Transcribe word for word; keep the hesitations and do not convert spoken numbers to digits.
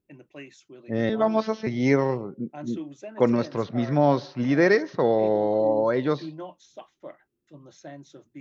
Eh, ¿vamos a seguir con nuestros mismos líderes o ellos